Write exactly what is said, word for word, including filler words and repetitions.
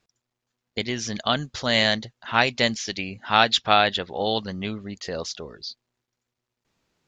It is an unplanned, high-density hodgepodge of old and new retail stores.